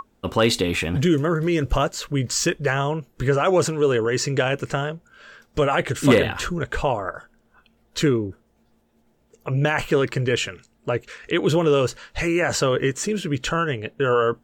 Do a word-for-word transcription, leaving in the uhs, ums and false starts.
the PlayStation. Dude, remember me and Putz? We'd sit down, because I wasn't really a racing guy at the time, but I could fucking yeah. tune a car to immaculate condition. Like, it was one of those, hey, yeah, so it seems to be turning, or